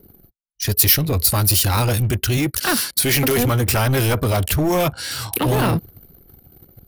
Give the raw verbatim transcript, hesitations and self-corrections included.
schätze ich schon so zwanzig Jahre im Betrieb. Ach, zwischendurch okay. mal eine kleine Reparatur. Und ja.